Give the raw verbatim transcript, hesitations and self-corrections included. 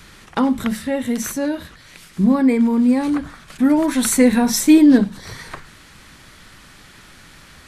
Entre frères et sœurs, moine et moniale plonge ses racines